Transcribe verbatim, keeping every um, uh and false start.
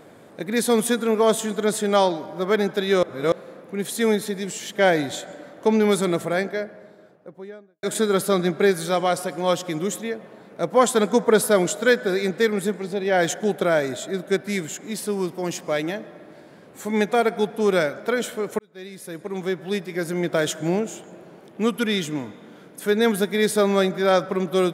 A criação do Centro de Negócios Internacional da Beira Interior beneficiam incentivos fiscais como numa zona franca, apoiando a concentração de empresas da base tecnológica e indústria, aposta na cooperação estreita em termos empresariais, culturais, educativos e saúde com a Espanha, fomentar a cultura transfronteiriça e promover políticas ambientais comuns. No turismo, defendemos a criação de uma entidade promotora